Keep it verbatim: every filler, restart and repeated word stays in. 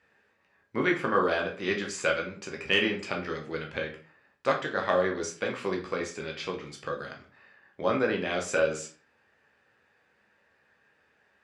Moving from Iran at the age of seven to the Canadian tundra of Winnipeg, Doctor Gahary was thankfully placed in a children's program, one that he now says